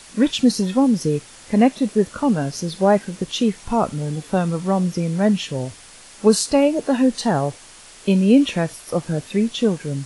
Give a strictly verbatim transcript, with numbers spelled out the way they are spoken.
Rich Missus Romsey, connected with commerce as wife of the chief partner in the firm of Romsey and Renshaw, was staying at the hotel in the interests of her three children.